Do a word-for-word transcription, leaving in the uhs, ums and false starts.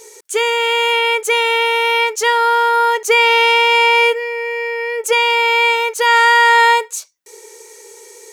제, 제, 조, 제, 제, 자.